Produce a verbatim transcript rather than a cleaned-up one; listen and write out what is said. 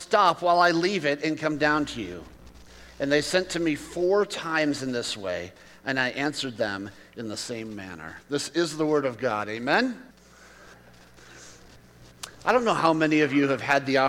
stop while I leave it and come down to you. And they sent to me four times in this way, and I answered them in the same manner. This is the word of God. Amen? I don't know how many of you have had the